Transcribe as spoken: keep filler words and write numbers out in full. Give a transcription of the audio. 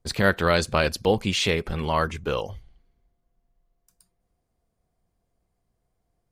is characterized by its bulky shape and large bill.